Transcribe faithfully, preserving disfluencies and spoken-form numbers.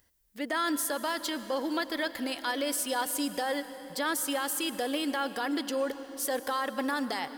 विधान सभा च बहुमत रक्खने आह्‌ले सियासी दल जां सियासी दलें दा गंढ जोड़ सरकार बनांदा ऐ।